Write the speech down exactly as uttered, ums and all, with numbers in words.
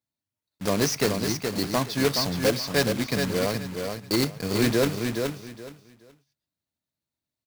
Dans l'escalier, les peintures sont d'Alfred Luckenberg et Rudolf